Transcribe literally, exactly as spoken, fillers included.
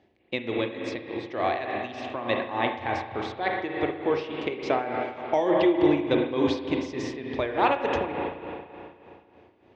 in the women's singles draw, at least from an eye test perspective. But of course, she takes on arguably the most consistent player, not of the twenty